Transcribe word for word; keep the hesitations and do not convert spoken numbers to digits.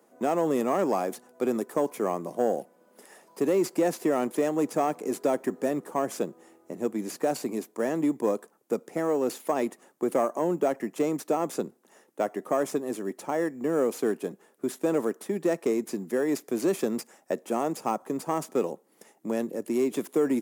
not only in our lives, but in the culture on the whole. Today's guest here on Family Talk is Doctor Ben Carson, and he'll be discussing his brand new book, The Perilous Fight, with our own Doctor James Dobson. Doctor Carson is a retired neurosurgeon who spent over two decades in various positions at Johns Hopkins Hospital. When, at the age of thirty,